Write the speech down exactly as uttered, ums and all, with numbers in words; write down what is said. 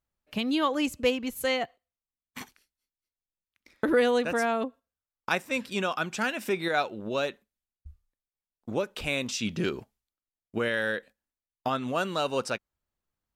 Can you at least babysit? Really, That's, bro? I think, you know, I'm trying to figure out what what can she do? Where on one level, it's like,